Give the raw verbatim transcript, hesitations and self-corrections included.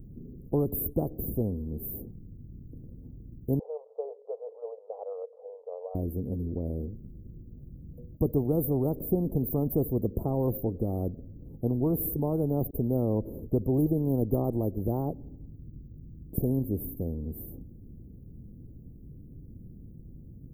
or expect things in whom faith doesn't really matter or change our lives in any way. But the resurrection confronts us with a powerful God, and we're smart enough to know that believing in a God like that changes things.